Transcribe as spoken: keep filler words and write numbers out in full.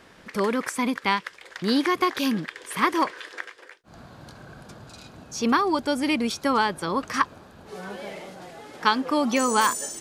登録された新潟県佐渡。島を訪れる人は増加。観光業は